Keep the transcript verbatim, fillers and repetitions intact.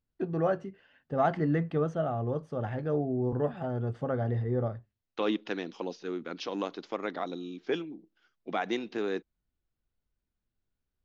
ممكن دلوقتي تبعت لي اللينك مثلا على الواتس ولا حاجة ونروح نتفرج عليها، ايه رأيك؟ طيب تمام خلاص، يبقى ان شاء الله هتتفرج على الفيلم وبعدين